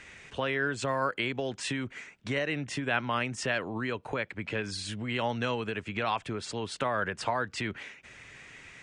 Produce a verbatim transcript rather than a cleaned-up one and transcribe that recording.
players are able to get into that mindset real quick, because we all know that if you get off to a slow start, it's hard to